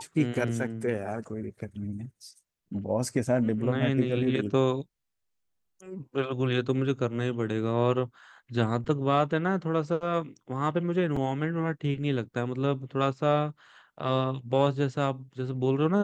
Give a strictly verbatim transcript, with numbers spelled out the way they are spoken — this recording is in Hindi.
कि कर सकते हैं हम्म। यार, कोई दिक्कत नहीं है। बॉस के साथ नहीं नहीं, डिप्लोमेटिकली ये डील। तो बिल्कुल, ये तो मुझे करना ही पड़ेगा। और जहां तक बात है ना, थोड़ा सा वहां पे मुझे एनवायरनमेंट थोड़ा ठीक नहीं लगता है, मतलब थोड़ा सा बॉस जैसा आप जैसे बोल रहे हो ना,